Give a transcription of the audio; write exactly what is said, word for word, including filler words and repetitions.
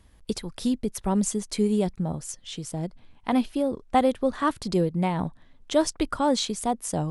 "It will keep its promises to the utmost," she said, "and I feel that it will have to do it now, just because she said so."